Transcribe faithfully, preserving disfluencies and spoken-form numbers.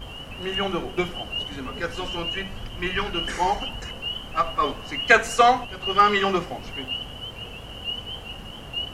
millions d'euros, de francs, excusez-moi, quatre cent soixante-huit millions de francs. Ah, pardon, c'est quatre cent quatre-vingts millions de francs, je sais plus.